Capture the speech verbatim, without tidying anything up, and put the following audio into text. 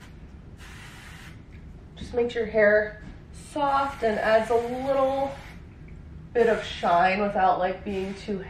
Just makes your hair soft and adds a little bit of shine without like being too